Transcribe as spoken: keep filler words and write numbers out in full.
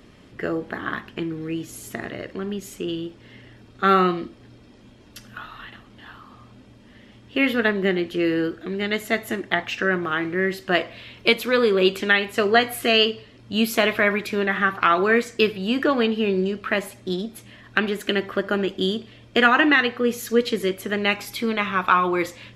go back and reset it. Let me see. Um, oh, I don't know. Here's what I'm gonna do. I'm gonna set some extra reminders, but it's really late tonight. So let's say you set it for every two and a half hours. If you go in here and you press eat, I'm just gonna click on the eat. It automatically switches it to the next two and a half hours